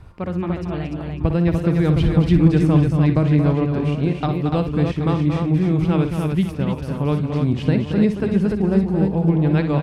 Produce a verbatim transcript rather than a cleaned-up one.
porozmawiać o lęku. Badania wskazują, że młodzi ludzie są najbardziej neurotyczni, a w dodatku, jeśli mam, jeśli mówimy już nawet stricte o psychologii klinicznej, to niestety zespół lęku ogólnionego